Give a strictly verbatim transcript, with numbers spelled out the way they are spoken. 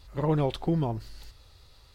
Ronald Koeman